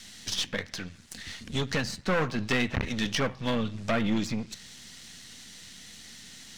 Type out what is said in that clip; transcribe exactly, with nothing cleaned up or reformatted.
spectrum. You can store the data in the job mode by using